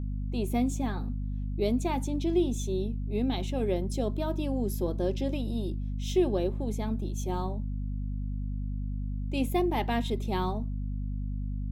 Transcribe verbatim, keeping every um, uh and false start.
第三项，原价金之利息与买受人就标的物所得之利益视为互相抵消。第三百八十条，